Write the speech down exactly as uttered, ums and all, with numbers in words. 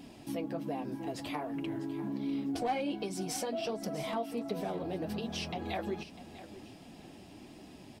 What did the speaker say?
think of them as character. Play is essential to the healthy development of each and every